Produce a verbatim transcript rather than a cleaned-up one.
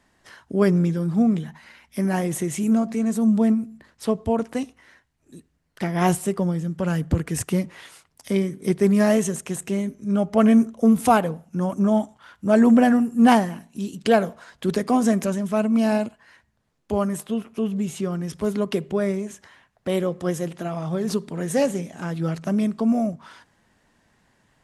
O en Milo en Jungla. En la S si no tienes un buen soporte, cagaste, como dicen por ahí, porque es que eh, he tenido a esas que es que no ponen un faro, no, no, no alumbran un- nada. Y, y claro, tú te concentras en farmear, pones tus, tus visiones, pues lo que puedes, pero pues el trabajo del support es ese, ayudar también como